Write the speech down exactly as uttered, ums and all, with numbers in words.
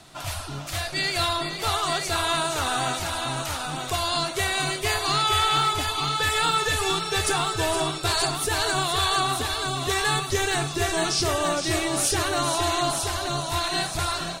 شادی سلام